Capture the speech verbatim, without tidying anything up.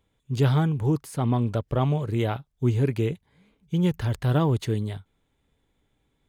ᱡᱟᱦᱟᱱ ᱵᱷᱩᱛ ᱥᱟᱢᱟᱝ ᱫᱟᱯᱨᱟᱢᱚᱜ ᱨᱮᱭᱟᱜ ᱩᱭᱦᱟᱹᱨ ᱜᱮ ᱤᱧᱮ ᱛᱷᱟᱨ ᱛᱷᱟᱨᱟᱣ ᱦᱚᱪᱚᱧᱟ ᱾